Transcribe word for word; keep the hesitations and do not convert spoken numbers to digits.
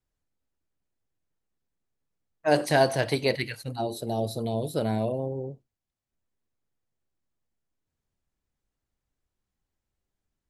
अच्छा अच्छा, ठीक है ठीक है, सुनाओ सुनाओ सुनाओ सुनाओ।